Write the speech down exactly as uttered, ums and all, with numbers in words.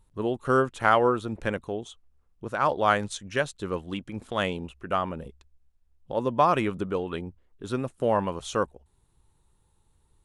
Little curved towers and pinnacles, with outlines suggestive of leaping flames, predominate, while the body of the building is in the form of a circle.